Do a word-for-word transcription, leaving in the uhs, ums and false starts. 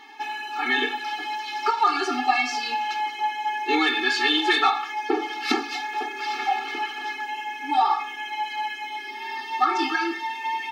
还没有。跟我有什么关系？因为你的嫌疑最大。我，王警官。